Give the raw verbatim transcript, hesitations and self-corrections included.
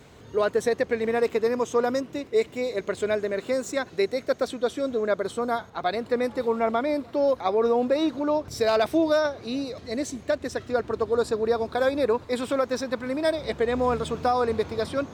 Los antecedentes preliminares que tenemos solamente es que el personal de emergencia detecta esta situación de una persona aparentemente con un armamento a bordo de un vehículo, se da la fuga y en ese instante se activa el protocolo de seguridad con Carabineros. Esos son los antecedentes preliminares, esperemos el resultado de la investigación.